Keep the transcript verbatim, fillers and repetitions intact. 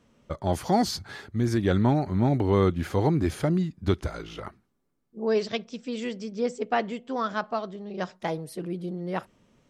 en France, mais également membre du Forum des familles d'otages. Oui, je rectifie juste Didier, c'est pas du tout un rapport du New York Times, celui du New York